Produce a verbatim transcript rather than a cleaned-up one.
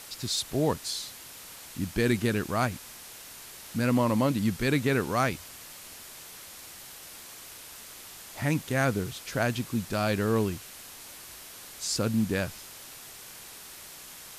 It's to sports. You better get it right. Met him on a Monday. You better get it right. Hank Gathers tragically died early. Sudden death.